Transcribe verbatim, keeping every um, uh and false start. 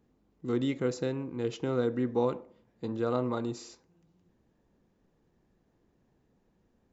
Verde Crescent National Library Board and Jalan Manis